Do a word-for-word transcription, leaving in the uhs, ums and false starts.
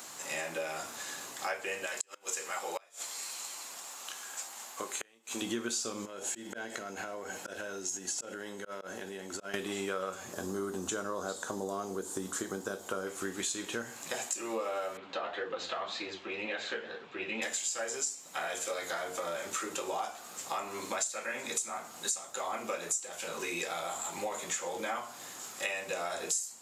and uh, I've been uh, dealing with it my whole life. Okay, can you give us some uh, feedback on how that has the stuttering uh, and the anxiety uh, and mood in general have come along with the treatment that uh, we've received here? Yeah, through um, Doctor Bostovsky's breathing, ex breathing exercises, I feel like I've uh, improved a lot on my stuttering. It's not, it's not gone, but it's definitely uh, more controlled now, and uh, it's